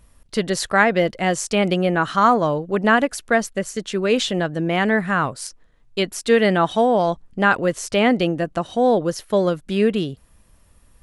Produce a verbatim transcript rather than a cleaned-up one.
To describe it as standing in a hollow would not express the situation of the manor house. It stood in a hole, notwithstanding that the hole was full of beauty.